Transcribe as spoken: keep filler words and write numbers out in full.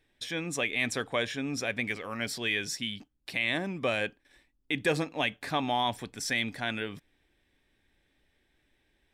questions, like answer questions, I think as earnestly as he can, but it doesn't like come off with the same kind of